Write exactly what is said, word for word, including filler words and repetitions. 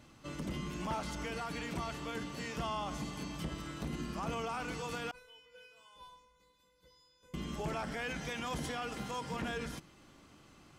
más que lágrimas vertidas a lo largo de la nobleza por aquel que no se alzó con él